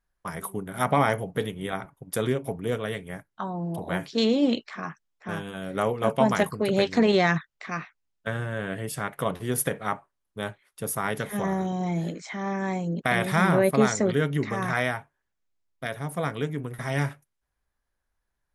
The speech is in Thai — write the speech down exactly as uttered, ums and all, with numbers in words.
หมายคุณนะอ่ะเป้าหมายผมเป็นอย่างนี้ละผมจะเลือกผมเลือกแล้วอย่างเงี้ยอ๋อถูกไหมโอเคค่ะเออค่ะแล้วแล้วเป้าหมายก็ควรจะคุยให้คุณจะเป็นเคลียร์ค่ะอ่าให้ชัดก่อนที่จะสเต็ปอัพนะจะซ้ายจะขใช่วาใช่แต่อันนี้ถ้าเห็นด้วยฝรั่งที่สุดเลือกอยู่เมืองค่ะไทยอ่ะแต่ถ้าฝรั่งเลือกอยู่เมืองไทยอ่ะ